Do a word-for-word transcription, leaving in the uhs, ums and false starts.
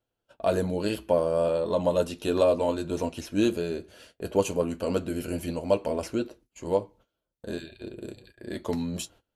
aller mourir par euh, la maladie qu'elle a dans les deux ans qui suivent et, et toi tu vas lui permettre de vivre une vie normale par la suite, tu vois. Et, et- et comme